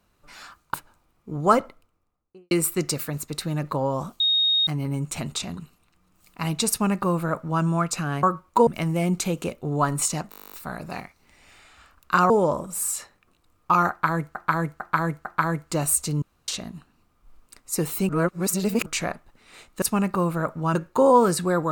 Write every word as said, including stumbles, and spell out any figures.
What is the difference between a goal and an intention? And I just want to go over it one more time, or goal, and then take it one step further. Our goals are our our our our destination. So think of a trip. Just want to go over it one. The goal is where we're